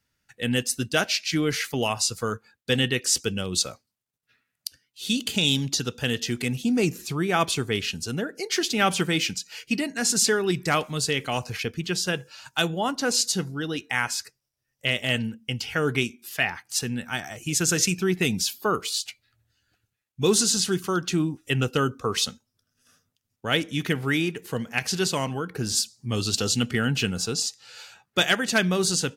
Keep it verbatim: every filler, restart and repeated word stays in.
and it's the Dutch Jewish philosopher Benedict Spinoza. He came to the Pentateuch and he made three observations, and they're interesting observations. He didn't necessarily doubt Mosaic authorship. He just said, I want us to really ask and, and interrogate facts. And I, he says, I see three things. First, Moses is referred to in the third person, right? You can read from Exodus onward because Moses doesn't appear in Genesis. But every time Moses